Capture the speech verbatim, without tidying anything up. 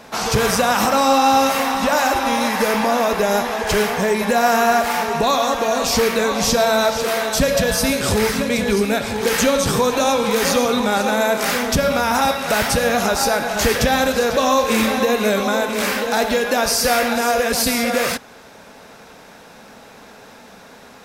که زهرا گردید مادر، که حیدر بابا شد امشب. چه کسی خوب میدونه به جز خدای ذوالمنن که محبت حسن چه کرده با این دل من. اگه دستم نرسیده